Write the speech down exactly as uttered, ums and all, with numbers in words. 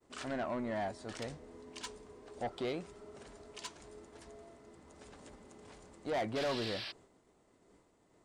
I'm gonna own your ass, okay? Okay? Yeah, get over here.